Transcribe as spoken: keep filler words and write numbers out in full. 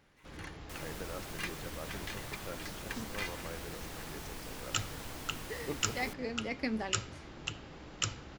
Ma jedenásť dievča, máte mi som potáči často, no má jedenásť dievča. Ďakujem, ďakujem Dali.